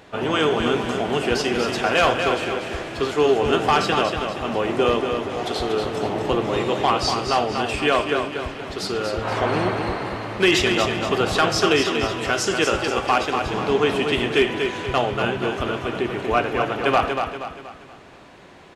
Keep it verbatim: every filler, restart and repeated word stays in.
因为我们恐龙学是一个材料科学，就是说我们发现了某一个就是恐龙或者某一个化石，那我们需要跟就是同类型的或者相似类型的全世界的这个发现的恐龙都会去进行对比，那我们有可能会对比国外的标本，对吧？对吧？对吧？